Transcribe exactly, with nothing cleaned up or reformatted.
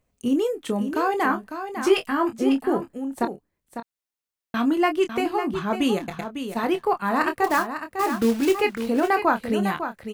ᱤᱧᱤᱧ ᱪᱚᱢᱠᱟᱣ ᱮᱱᱟ ᱡᱮ ᱟᱢ ᱩᱱᱠᱩ ᱠᱟᱹᱢᱤ ᱞᱟᱹᱜᱤᱫ ᱛᱮᱦᱚᱸ ᱵᱷᱟᱹᱵᱤᱭᱟ ᱥᱟᱹᱨᱤ ᱠᱚ ᱟᱲᱟᱜ ᱟᱠᱟᱫᱟ ᱟᱨ ᱰᱩᱯᱞᱤᱠᱮᱴ ᱠᱷᱮᱞᱳᱱᱟ ᱠᱚ ᱟᱹᱠᱷᱨᱤᱧᱟ ᱾